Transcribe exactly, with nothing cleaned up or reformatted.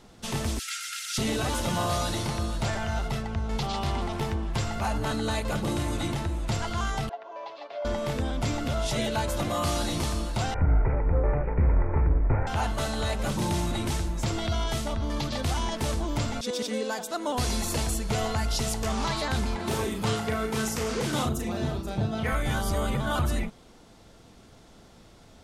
She likes the money. Bad man like a booty. She likes the money. Bad man like a booty. She, she, she likes the money. Sexy girl like she's from Miami. Boy, girl, you're so hypnotic. Girl, you're so hypnotic.